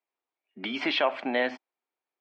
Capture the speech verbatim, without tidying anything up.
Diese schafften es,